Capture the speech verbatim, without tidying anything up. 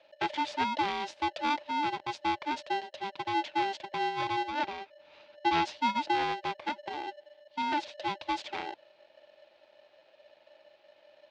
For some days they told him it was their custom to take an interest in living water. As he was one of the couple, he must take his turn.